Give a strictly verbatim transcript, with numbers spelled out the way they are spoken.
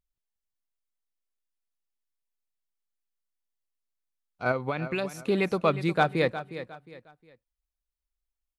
one plus के लिए तो पबजी काफी अच्छा